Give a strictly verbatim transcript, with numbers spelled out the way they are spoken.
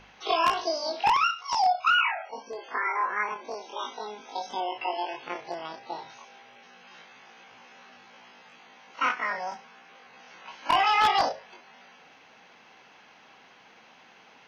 If you follow all of these lessons, it can look a little something like this. Tap on me. Wait, wait, wait, wait!